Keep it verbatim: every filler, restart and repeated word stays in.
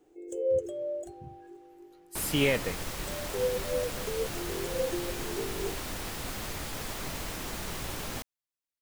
siete.